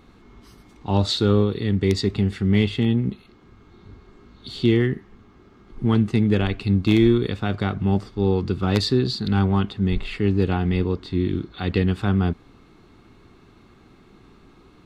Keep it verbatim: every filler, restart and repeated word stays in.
Also, in basic information here, one thing that I can do if I've got multiple devices and I want to make sure that I'm able to identify my